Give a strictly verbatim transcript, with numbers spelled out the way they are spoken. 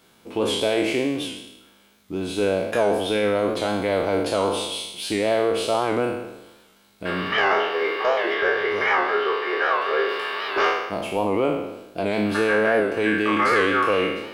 plus stations. There's uh, Golf Zero Tango Hotel Sierra Simon. And that's one of them. And M zero P D T Pete.